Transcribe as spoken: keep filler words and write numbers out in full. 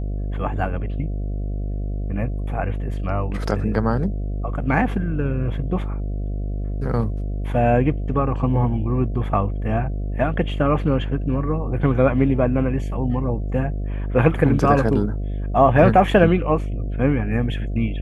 في واحدة عجبتني هناك، فعرفت اسمها شفتها في وابتديت. الجامعة يعني؟ اه كانت معايا في ال- في الدفعة. اه. فجبت بقى رقمها من جروب الدفعة وبتاع، هي ما كانتش تعرفني ولا شافتني مرة، ده كان غباء مني بقى، إن أنا لسه أول مرة وبتاع، فدخلت كنت كلمتها على طول. داخل. اه هي ما تعرفش أنا مين أصلا، فاهم يعني، هي ما شافتنيش.